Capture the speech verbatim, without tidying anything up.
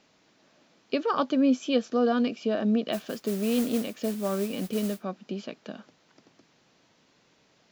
it will ultimately see a slowdown next year amid efforts to rein in excess borrowing and tame the property sector